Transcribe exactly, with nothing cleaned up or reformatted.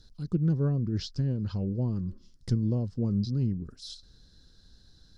I could never understand how one can love one's neighbors.